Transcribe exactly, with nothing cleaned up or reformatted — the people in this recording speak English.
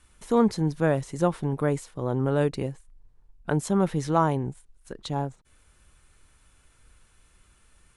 Thornton's verse is often graceful and melodious, and some of his lines, such as